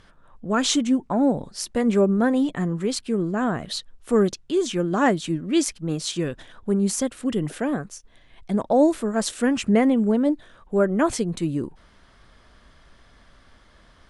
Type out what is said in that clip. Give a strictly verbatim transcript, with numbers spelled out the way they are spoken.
Why should you all spend your money and risk your lives? For it is your lives you risk, messieurs, when you set foot in France, and all for us French men and women who are nothing to you.